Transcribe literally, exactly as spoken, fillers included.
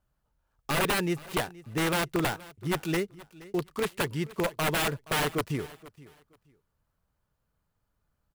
ऐरानिच्या देवातुला गीतले उत्कृष्ट गीतको अवार्ड पाएको थियो।